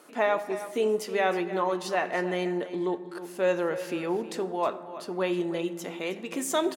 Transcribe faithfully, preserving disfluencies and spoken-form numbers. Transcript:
powerful thing to be able to acknowledge that and then look further afield to what to where you need to head, because sometimes